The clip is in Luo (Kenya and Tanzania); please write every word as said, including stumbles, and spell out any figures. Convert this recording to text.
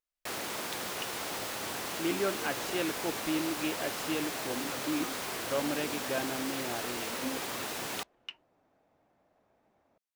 Milion achiel kopim gi achiel kuom abich romre gi gana mia ariyo.